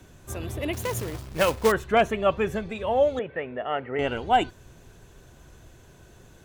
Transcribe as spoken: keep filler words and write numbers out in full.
and accessories. Now, of course, dressing up isn't the only thing that Andrietta likes.